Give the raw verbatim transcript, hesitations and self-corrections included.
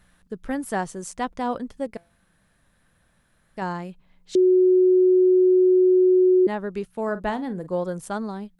The princesses stepped out into the sky. Never before been in the golden sunlight.